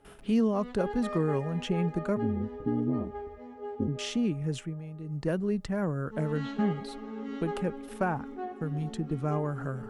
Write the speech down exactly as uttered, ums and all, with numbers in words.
He locked up his girl and chained the government. She has remained in deadly terror ever since, but kept fat for me to devour her.